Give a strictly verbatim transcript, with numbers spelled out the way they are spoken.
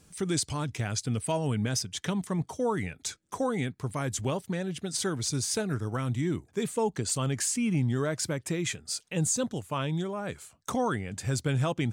For this podcast and the following message come from Corient. Corient provides wealth management services centered around you. They focus on exceeding your expectations and simplifying your life. Corient has been helping